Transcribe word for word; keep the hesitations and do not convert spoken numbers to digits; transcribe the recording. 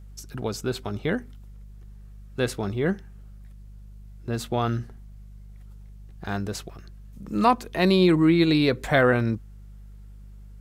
it was this one here, this one here, this one, and this one. Not any really apparent